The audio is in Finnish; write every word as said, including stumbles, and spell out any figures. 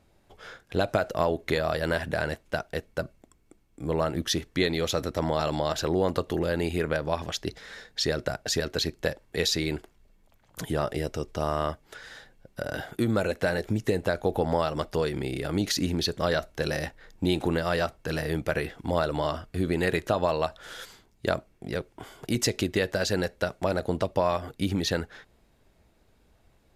läpät aukeaa ja nähdään, että, että me ollaan yksi pieni osa tätä maailmaa. Se luonto tulee niin hirveän vahvasti sieltä, sieltä sitten esiin ja, ja tota, ymmärretään, että miten tämä koko maailma toimii ja miksi ihmiset ajattelee niin kuin ne ajattelee ympäri maailmaa hyvin eri tavalla. Ja, ja itsekin tietää sen, että aina kun tapaa ihmisen